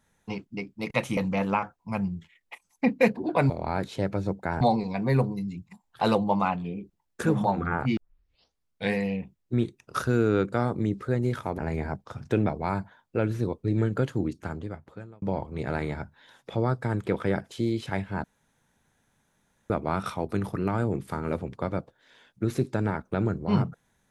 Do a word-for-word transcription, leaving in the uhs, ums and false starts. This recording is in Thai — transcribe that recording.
เด็กเด็กเด็กกระเทียนแบนรักมันมันบอกว่าแชร์ประสบการณ์มองอย่างนั้นไม่ลงจริงๆอารมณ์ประมาณนี้คือผมอะเออมีคือก็มีเพื่อนที่เขาอะไรเงี้ยครับจนแบบว่าเรารู้สึกว่าเฮ้ยมันก็ถูกตามที่แบบเพื่อนเราบอกนี่อะไรเงี้ยครับเพราะว่าการเก็บขยะที่ชายหาดแบบว่าเขาเป็นคนเล่าให้ผมฟังแล้วผมก็แบบรู้สึกตระหนักแล้วเหมือนว่าอืม